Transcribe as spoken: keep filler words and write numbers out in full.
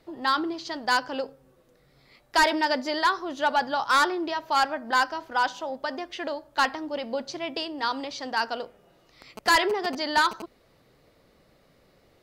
Nomination దాఖలు. కరీంనగర్ జిల్లా హుజరాబాద్ లో all India forward black of రాష్ట్ర ఉపాధ్యక్షుడు కటంగూరి బుచ్చిరెడ్డి నామినేషన్ దాఖలు. కరీంనగర్ జిల్లా